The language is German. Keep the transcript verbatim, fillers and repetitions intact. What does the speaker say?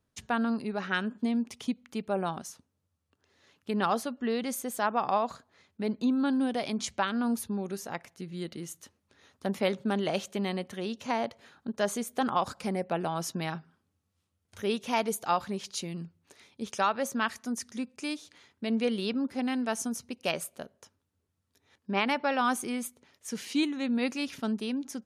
Spannung überhand nimmt, kippt die Balance. Genauso blöd ist es aber auch, wenn immer nur der Entspannungsmodus aktiviert ist. Dann fällt man leicht in eine Trägheit und das ist dann auch keine Balance mehr. Trägheit ist auch nicht schön. Ich glaube, es macht uns glücklich, wenn wir leben können, was uns begeistert. Meine Balance ist, so viel wie möglich von dem zu